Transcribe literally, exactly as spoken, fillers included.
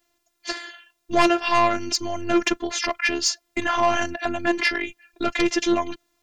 One of Haaren's more notable structures is Haaren Elementary, located along